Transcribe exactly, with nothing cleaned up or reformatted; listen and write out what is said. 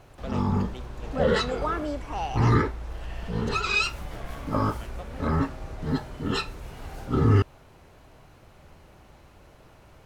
เหมือนมันนึกว่ามีแผล